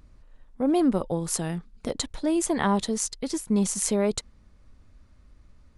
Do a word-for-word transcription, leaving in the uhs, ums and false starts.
Remember also that to please an artist, it is necessary to